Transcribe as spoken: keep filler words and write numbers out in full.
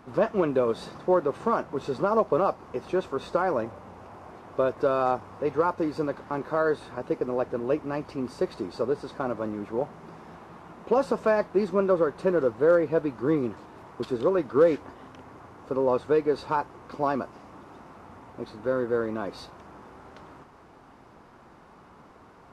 vent windows toward the front, which does not open up. It's just for styling. But uh, they dropped these in the, on cars, I think in the, like the late nineteen sixties, so this is kind of unusual. Plus the fact these windows are tinted a very heavy green, which is really great for the Las Vegas hot climate. Makes it very, very nice.